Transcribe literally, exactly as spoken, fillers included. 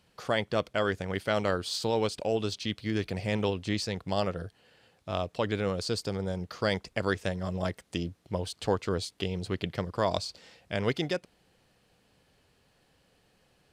cranked up everything. We found our slowest, oldest G P U that can handle G-Sync monitor, uh, plugged it into a system, and then cranked everything on like the most torturous games we could come across. And we can get